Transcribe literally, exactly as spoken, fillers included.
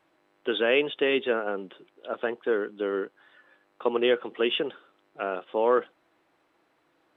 design stage, and I think they're they're coming near completion uh, for